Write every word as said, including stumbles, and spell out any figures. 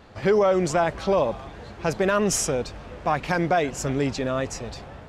Who owns their club has been answered by Ken Bates and Leeds United.